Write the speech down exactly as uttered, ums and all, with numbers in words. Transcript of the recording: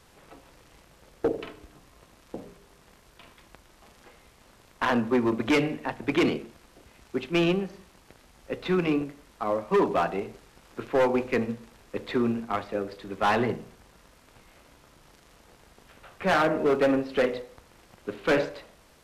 And we will begin at the beginning, which means attuning our whole body before we can attune ourselves to the violin. Karen will demonstrate the first